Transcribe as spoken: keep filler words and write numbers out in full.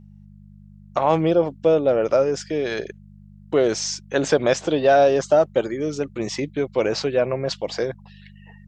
Ah, mira, papá, la verdad es que pues el semestre ya, ya estaba perdido desde el principio, por eso ya no me esforcé.